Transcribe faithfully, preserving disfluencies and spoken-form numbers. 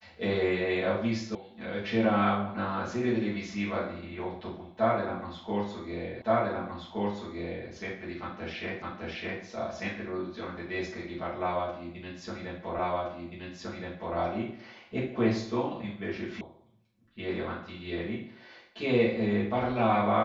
E ho visto, eh, c'era una serie televisiva di otto puntate l'anno scorso che, l'anno scorso che sempre di fantascienza, sempre produzione tedesca che parlava di dimensioni temporali e questo invece ieri avanti ieri che eh, parlava